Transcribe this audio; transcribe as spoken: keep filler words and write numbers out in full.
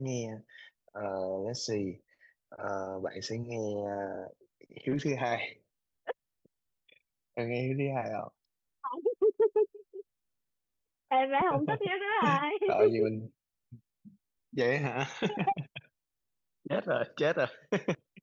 nghe ờ, let's see. Ờ, bạn sẽ nghe uh, Hiếu thứ hai. Em nghe Hiếu thứ hai không? Em bé không thích Hiếu thứ hai. Trời gì mình vậy hả? Chết rồi, chết rồi.